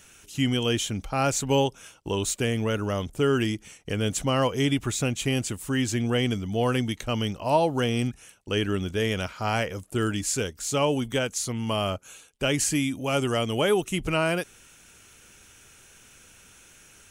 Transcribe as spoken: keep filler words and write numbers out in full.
accumulation possible, low staying right around thirty. And then tomorrow, eighty percent chance of freezing rain in the morning, becoming all rain later in the day, and a high of thirty-six. So we've got some uh, dicey weather on the way. We'll keep an eye on it.